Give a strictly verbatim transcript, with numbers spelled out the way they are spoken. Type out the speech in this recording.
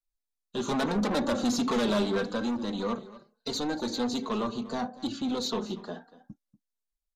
El fundamento metafísico de la libertad interior es una cuestión psicológica y filosófica.